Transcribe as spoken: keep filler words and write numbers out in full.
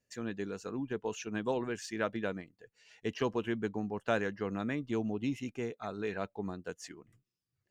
della salute possono evolversi rapidamente e ciò potrebbe comportare aggiornamenti o modifiche alle raccomandazioni.